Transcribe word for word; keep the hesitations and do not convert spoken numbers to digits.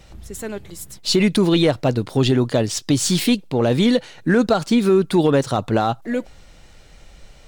C'est ça notre liste. Chez Lutte ouvrière, pas de projet local spécifique pour la ville. Le parti veut tout remettre à plat. Le